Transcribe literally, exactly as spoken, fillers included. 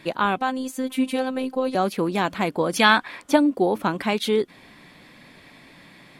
阿尔巴尼斯拒绝了美国要求亚太国家将国防开支